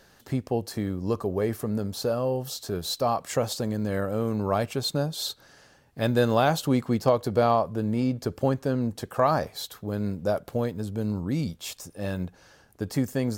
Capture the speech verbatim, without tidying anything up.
people to look away from themselves, to stop trusting in their own righteousness. And then last week we talked about the need to point them to Christ when that point has been reached. And the two things